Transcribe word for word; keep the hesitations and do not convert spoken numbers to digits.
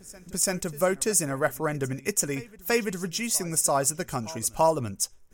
percent of voters in a referendum in Italy favoured reducing the size of the country's parliament.